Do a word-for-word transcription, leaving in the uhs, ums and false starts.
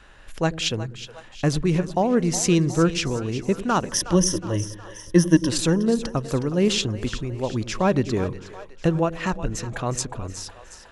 Flexion, as we have already seen virtually, if not explicitly, is the discernment of the relation between what we try to do and what happens in consequence.